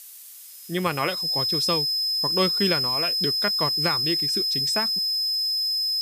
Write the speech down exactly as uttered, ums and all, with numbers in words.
nhưng mà nó lại không có chiều sâu, hoặc đôi khi là nó lại được cắt gọt giảm đi cái sự chính xác.